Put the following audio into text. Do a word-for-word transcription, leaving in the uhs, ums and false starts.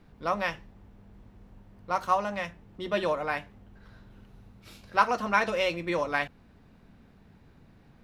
แล้วไงรักเขาแล้วไงมีประโยชน์อะไรรักแล้วทำร้ายตัวเองมีประโยชน์อะไร